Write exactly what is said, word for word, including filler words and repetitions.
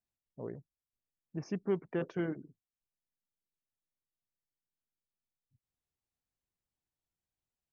Oui. Ici peut peut-être,